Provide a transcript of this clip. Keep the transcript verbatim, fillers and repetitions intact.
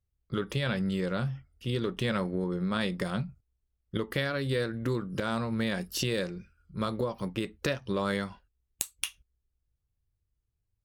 lutino anyira ki lutino awobe ma i gang, lukero yel dul dano me acel ma gwokogi tek loyo.